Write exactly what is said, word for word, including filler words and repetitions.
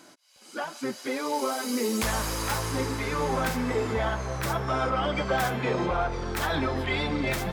Зацепила меня, ослепила меня, на порог добила, на любви не